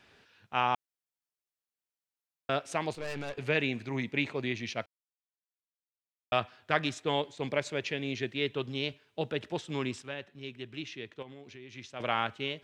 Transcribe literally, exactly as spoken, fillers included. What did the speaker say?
A samozrejme verím v druhý príchod Ježiša. Takisto som presvedčený, že tieto dni opäť posunuli svet niekde bližšie k tomu, že Ježiš sa vráti